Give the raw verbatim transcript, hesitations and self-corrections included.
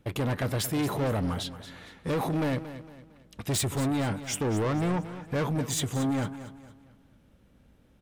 και να καταστεί η χώρα μας. Έχουμε τη συμφωνία στο Ιόνιο, έχουμε τη συμφωνία